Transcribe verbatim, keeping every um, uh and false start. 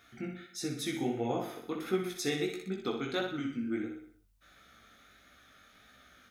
sind zygomorph und fünfzählig mit doppelter Blütenhülle.